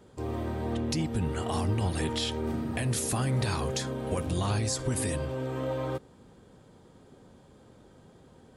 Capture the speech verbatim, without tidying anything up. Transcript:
Deepen our knowledge and find out what lies within.